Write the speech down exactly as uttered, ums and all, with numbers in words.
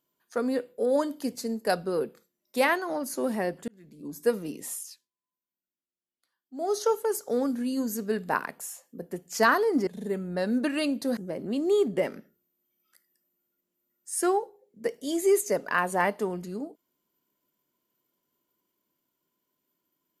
from your own kitchen cupboard can also help to reduce the waste. Most of us own reusable bags, but the challenge is remembering to when we need them. So, the easy step, as I told you,